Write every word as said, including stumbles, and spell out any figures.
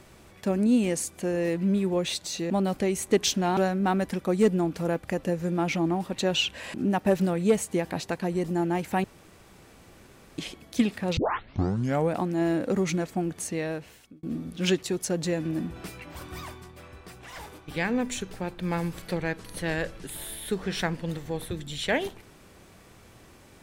To nie jest miłość monoteistyczna, że mamy tylko jedną torebkę, tę wymarzoną, chociaż na pewno jest jakaś taka jedna najfajniejsza. Kilka miały one różne funkcje w życiu codziennym. Ja na przykład mam w torebce suchy szampon do włosów dzisiaj.